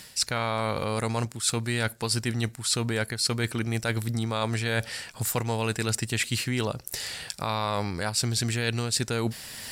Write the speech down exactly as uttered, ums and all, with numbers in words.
Dneska Roman působí, jak pozitivně působí, jak je v sobě klidný, tak vnímám, že ho formovaly tyhle ty těžké chvíle. A já si myslím, že jedno, jestli to je